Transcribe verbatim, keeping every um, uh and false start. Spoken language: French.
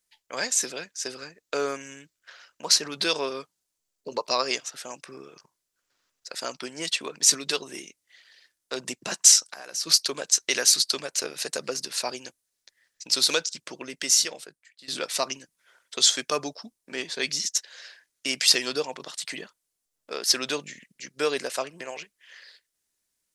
Ouais, c'est vrai, c'est vrai. Hem, moi, c'est l'odeur, heu, bon, bah, pareil, hein, ça fait un peu, heu, ça fait un peu niais, tu vois? Mais c'est l'odeur des, heu, des pâtes à la sauce tomate et la sauce tomate, heu, faite à base de farine. C'est une sauce tomate qui, pour l'épaissir, en fait, tu utilises de la farine. Ça se fait pas beaucoup, mais ça existe et puis ça a une odeur un peu particulière. Heu, c'est l'odeur du du beurre et de la farine mélangés